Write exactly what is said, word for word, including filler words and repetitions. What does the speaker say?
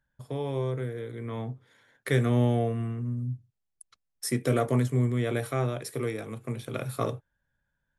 mejor, eh, que no, que no, mm, si te la pones muy, muy alejada, es que lo ideal no es ponerse alejado.